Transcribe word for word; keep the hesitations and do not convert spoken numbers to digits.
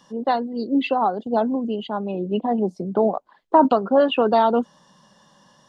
已经在自己预设好的这条路径上面已经开始行动了。但本科的时候，大家都